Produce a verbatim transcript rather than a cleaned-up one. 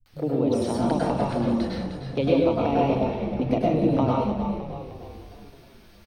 kuluessaan tapahtunut ja joka päivä, mikä yli aina.